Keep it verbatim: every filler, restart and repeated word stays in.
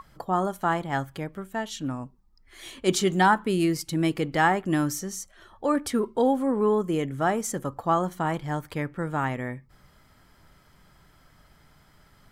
qualified healthcare professional. It should not be used to make a diagnosis or to overrule the advice of a qualified healthcare provider.